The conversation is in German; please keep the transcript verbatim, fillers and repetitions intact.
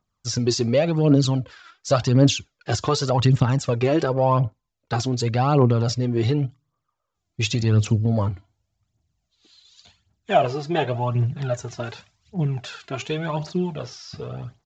dass es ein bisschen mehr geworden ist und sagt ihr, Mensch, es kostet auch den Verein zwar Geld, aber das ist uns egal oder das nehmen wir hin. Wie steht ihr dazu, Roman? Ja, das ist mehr geworden in letzter Zeit. Und da stehen wir auch zu, dass äh,